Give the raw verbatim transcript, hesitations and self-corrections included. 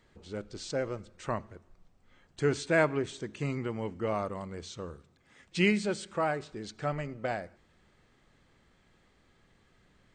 at the seventh trumpet to establish the kingdom of God on this earth. Jesus Christ is coming back.